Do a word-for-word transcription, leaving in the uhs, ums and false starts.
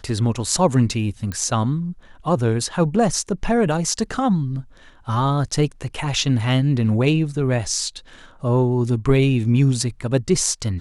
'Tis mortal sovereignty, think some, others how blessed the paradise to come. Ah, take the cash in hand and wave the rest. Oh, the brave music of a distant